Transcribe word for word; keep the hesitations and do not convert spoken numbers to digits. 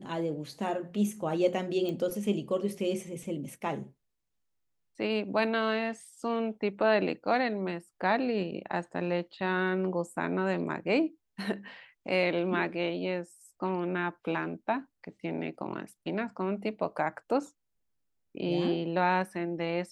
a degustar pisco. Allá también, entonces el licor de ustedes es el mezcal. Sí, bueno, es un tipo de licor, el mezcal, y hasta le echan gusano de maguey. El maguey es como una planta que tiene como espinas, como un tipo cactus, ¿Ya? y lo hacen de eso.